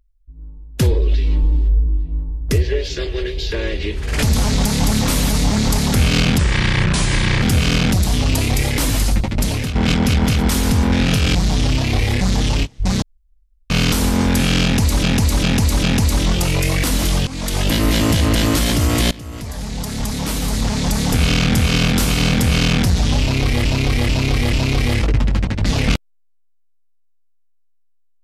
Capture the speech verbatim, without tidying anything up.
Is there someone inside you?